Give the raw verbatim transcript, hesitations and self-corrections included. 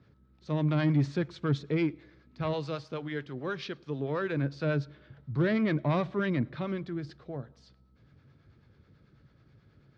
Psalm ninety-six, verse eight, tells us that we are to worship the Lord, and it says, bring an offering and come into his courts.